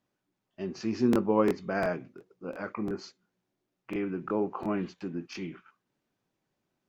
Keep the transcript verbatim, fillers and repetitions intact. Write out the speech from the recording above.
And seizing the boy's bag, the Akromys gave the gold coins to the chief.